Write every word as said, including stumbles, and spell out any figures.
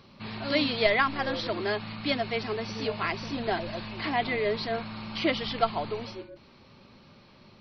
所以也让他的手呢变得非常的细滑细嫩。看来这人参确实是个好东西。